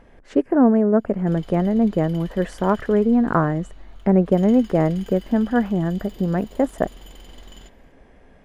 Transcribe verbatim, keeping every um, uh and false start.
She could only look at him again and again with her soft, radiant eyes, and again and again give him her hand that he might kiss it.